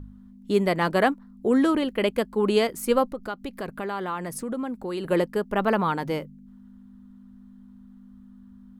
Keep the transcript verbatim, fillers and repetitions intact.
இந்த நகரம் உள்ளூரில் கிடைக்கக்கூடிய சிவப்பு கப்பிக் கற்களால் ஆன சுடுமண் கோயில்களுக்கு பிரபலமானது.